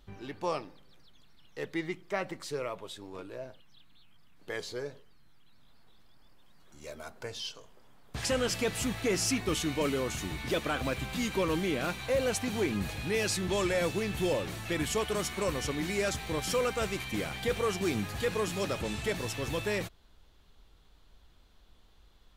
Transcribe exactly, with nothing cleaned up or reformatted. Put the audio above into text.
Λοιπόν, επειδή κάτι ξέρω από συμβόλαια, πέσε για να πέσω. Ξανασκέψου και εσύ το συμβόλαιό σου. Για πραγματική οικονομία, έλα στη Wind. Νέα συμβόλαια Wind Wall. Περισσότερος χρόνος ομιλίας προς όλα τα δίκτυα. Και προς Wind, και προς Vodafone, και προς Cosmote.